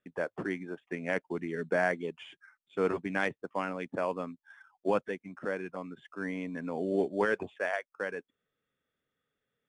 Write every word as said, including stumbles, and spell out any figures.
that pre-existing equity or baggage. So it'll be nice to finally tell them what they can credit on the screen and where the S A G credits